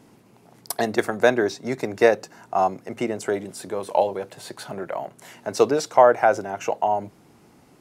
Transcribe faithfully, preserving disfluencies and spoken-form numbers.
and different vendors, you can get um, impedance ratings that goes all the way up to six hundred ohm. And so this card has an actual ohm